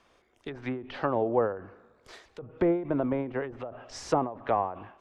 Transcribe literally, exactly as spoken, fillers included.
is the eternal Word. The babe in the manger is the Son of God.